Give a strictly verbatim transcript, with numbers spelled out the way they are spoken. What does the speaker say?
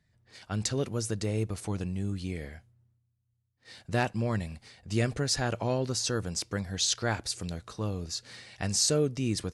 until it was the day before the new year. That morning the Empress had all the servants bring her scraps from their clothes, and sewed these with